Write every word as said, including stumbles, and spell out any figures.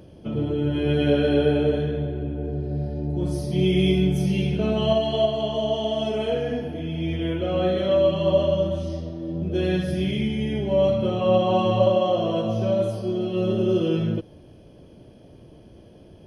Cu sfinții care vin la Iași de ziua ta cea sfântă.